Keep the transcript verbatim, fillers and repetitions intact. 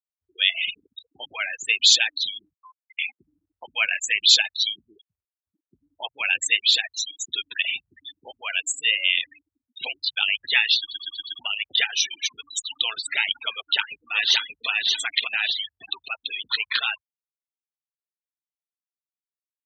Ouais, on voit la Zeb Jackie. On voit la Zeb Jackie. On voit la Zeb Jackie, s'il te plaît. On voit la Zeb. Funky marécage, marécage, je me pousse tout dans le sky comme un charisme, j'arrive pas à sacrilège, plutôt pas te écrase.